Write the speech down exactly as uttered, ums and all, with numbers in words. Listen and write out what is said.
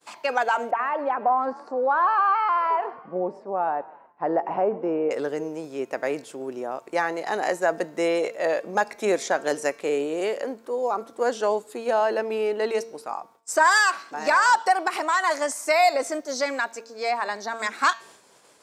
مدام داليا بونسوار. بونسوار. هلا هيدي الغنية تبعيت جوليا، يعني أنا إذا بدي ما كتير شغل ذكية، أنتوا عم تتوجهوا فيها لمين؟ للياس مصعب. صح، يا بتربحي معنا غسالة، السنة الجاي بنعطيك إياها لنجمع حق.